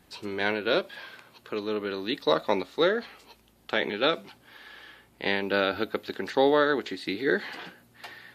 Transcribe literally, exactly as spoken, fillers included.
To mount it up, put a little bit of leak lock on the flare, tighten it up, and uh, hook up the control wire, which you see here.